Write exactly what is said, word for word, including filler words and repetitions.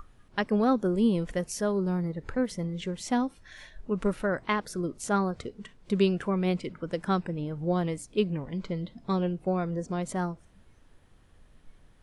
I can well believe that so learned a person as yourself would prefer absolute solitude to being tormented with the company of one as ignorant and uninformed as myself.